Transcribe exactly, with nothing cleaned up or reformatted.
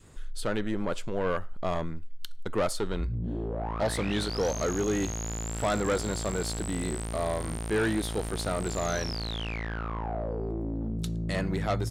starting to be much more um, aggressive and also musical. I really find the resonance on this to be um, very useful for sound design. And we have this